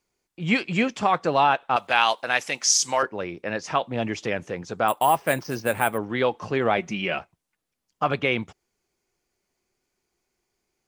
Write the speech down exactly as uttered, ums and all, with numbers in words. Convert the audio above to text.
You, you've talked a lot about, and I think smartly, and it's helped me understand things about offenses that have a real clear idea of a game